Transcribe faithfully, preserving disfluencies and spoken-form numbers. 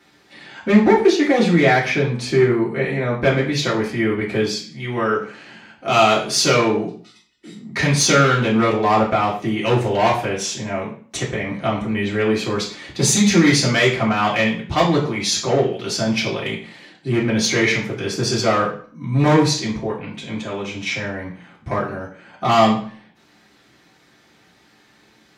I mean, what was your guys' reaction to, you know, Ben, maybe start with you because you were uh, so concerned and wrote a lot about the Oval Office, you know, tipping um, from the Israeli source, to see Theresa May come out and publicly scold, essentially, the administration for this. This is our most important intelligence sharing partner. Um,